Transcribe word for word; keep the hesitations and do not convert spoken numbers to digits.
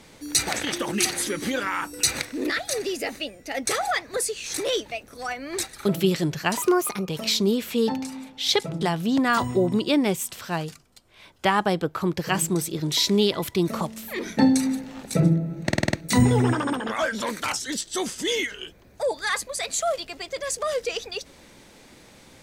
Das ist doch nichts für Piraten. Nein, dieser Winter. Dauernd muss ich Schnee wegräumen. Und während Rasmus an Deck Schnee fegt, schippt Lavina oben ihr Nest frei. Dabei bekommt Rasmus ihren Schnee auf den Kopf. Also, das ist zu viel. Oh, Rasmus, entschuldige bitte, das wollte ich nicht.